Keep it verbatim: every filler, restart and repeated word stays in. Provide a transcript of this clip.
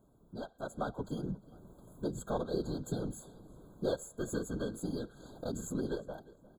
Yeah, that's Michael Keaton. They just call him A G M Timms. Yes, this is an M C U. And just leave it at that.